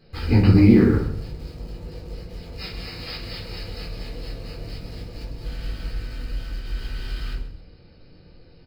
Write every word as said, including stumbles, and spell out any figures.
into the ear.